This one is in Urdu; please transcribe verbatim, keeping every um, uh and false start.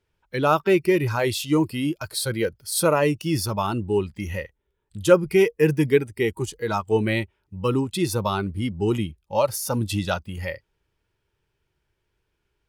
علاقے کے رہائشیوں کی اکثریت سرائیکی زبان بولتی ہے جبکہ ارد گرد کے کچھ علاقوں میں بلوچی زبان بھی بولی اور سمجھی جاتی ہے۔